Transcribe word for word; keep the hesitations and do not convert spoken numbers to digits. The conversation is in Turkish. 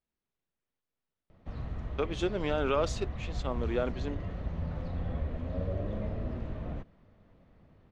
Tabii canım, yani rahatsız etmiş insanları. Yani bizim